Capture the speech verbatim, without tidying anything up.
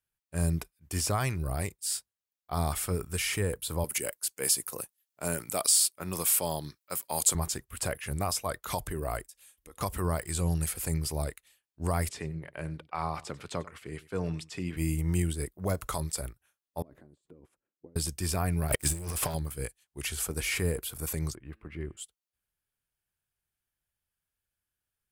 And design rights are for the shapes of objects, basically. Um, that's another form of automatic protection. That's like copyright, but copyright is only for things like writing and art and photography, films, T V, music, web content, all that kind of stuff. Whereas the design right is the other form of it, which is for the shapes of the things that you've produced.